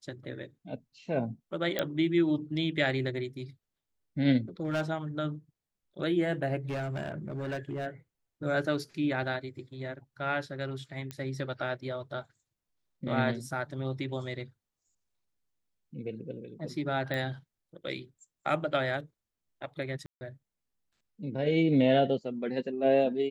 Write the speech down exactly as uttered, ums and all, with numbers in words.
चलते हुए। अच्छा। पर भाई अभी भी उतनी ही प्यारी लग रही थी। हम्म। तो थोड़ा सा मतलब वही है, बहक गया मैं मैं बोला कि यार, थोड़ा सा उसकी याद आ रही थी कि यार काश अगर उस टाइम सही से बता दिया होता तो आज हम्म। साथ में होती वो मेरे। बिल्कुल बिल्कुल। ऐसी बात है। तो भाई आप बताओ यार, आपका क्या चल रहा है? भाई मेरा तो सब बढ़िया चल रहा है अभी।